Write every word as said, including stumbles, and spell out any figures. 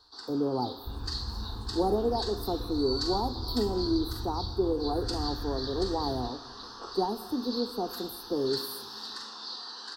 in their life. Whatever that looks like for you, what can you stop doing right now for a little while just to give yourself some space